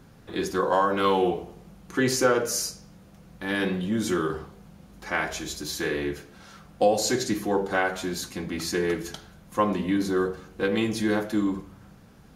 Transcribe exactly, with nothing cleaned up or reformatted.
is there are no presets and user patches to save. All sixty-four patches can be saved from the user. That means you have to